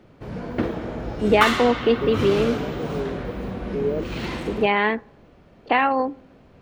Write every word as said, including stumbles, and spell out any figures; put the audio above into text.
Ya, pues que estés bien. Ya. Chao.